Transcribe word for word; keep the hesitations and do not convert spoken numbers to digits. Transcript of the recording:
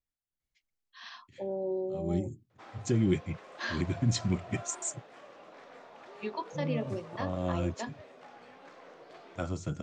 아, 왜, 오, 갑자기 왜, 왜 그런지 모르겠어. 일곱 살이라고 했나? 아, 아이가? 참. 다섯 살,